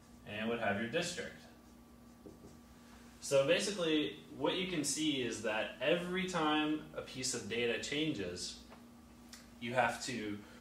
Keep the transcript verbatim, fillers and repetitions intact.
and would have your district. So basically, what you can see is that every time a piece of data changes, you have to